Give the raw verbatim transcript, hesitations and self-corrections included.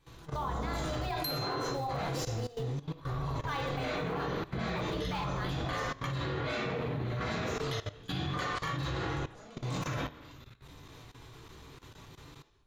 ก่อนหน้านี้ก็ยังเห็นว่าโชว์แบบดีใครจะไปเห็นว่าทีแปดนะ